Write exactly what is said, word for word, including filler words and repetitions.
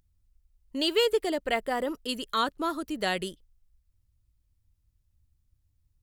నివేదికల ప్రకారం ఇది ఆత్మాహుతి దాడి.